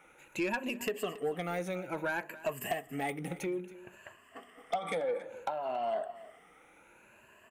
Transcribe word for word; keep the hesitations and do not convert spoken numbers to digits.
Do you have any tips on organizing a rack of that magnitude? Okay, uh...